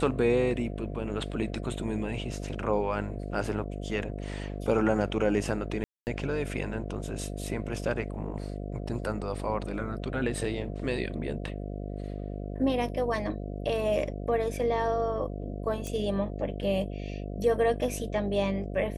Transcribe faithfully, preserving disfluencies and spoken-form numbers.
resolver y pues bueno, los políticos tú misma dijiste, roban, hacen lo que quieren, pero la naturaleza no tiene nadie que lo defienda, entonces siempre estaré como intentando a favor de la naturaleza y el medio ambiente. Mira que bueno, eh, por ese lado coincidimos porque yo creo que sí también prefiero